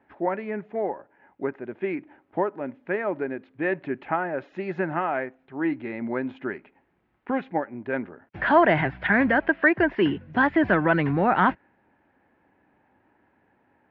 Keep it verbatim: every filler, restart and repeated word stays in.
twenty and four. With the defeat, Portland failed in its bid to tie a season-high three-game win streak. Bruce Morton, Denver. Coda has turned up the frequency. Buses are running more often.